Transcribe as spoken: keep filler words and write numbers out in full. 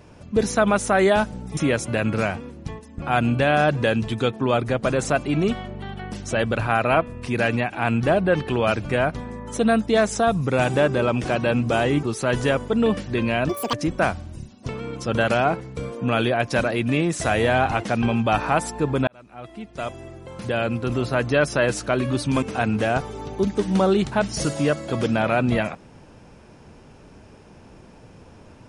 Bersama saya, Sias Dandra. Anda dan juga keluarga pada saat ini, saya berharap kiranya Anda dan keluarga senantiasa berada dalam keadaan baik, tentu saja penuh dengan sukacita. Saudara, melalui acara ini saya akan membahas kebenaran Alkitab dan tentu saja saya sekaligus mengajak Anda untuk melihat setiap kebenaran yang